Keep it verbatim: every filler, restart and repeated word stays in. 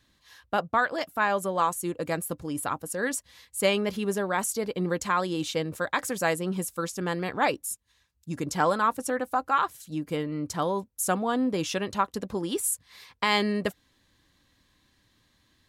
But Bartlett files a lawsuit against the police officers, saying that he was arrested in retaliation for exercising his First Amendment rights. You can tell an officer to fuck off. You can tell someone they shouldn't talk to the police. And the